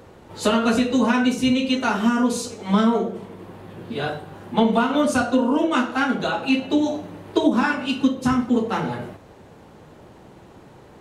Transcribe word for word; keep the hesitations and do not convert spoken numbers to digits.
Saudara kasih Tuhan, di sini kita harus mau ya membangun satu rumah tangga itu Tuhan ikut campur tangan.